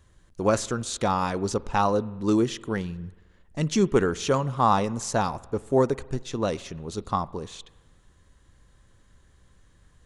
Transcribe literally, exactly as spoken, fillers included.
The western sky was a pallid bluish-green, and Jupiter shone high in the south before the capitulation was accomplished.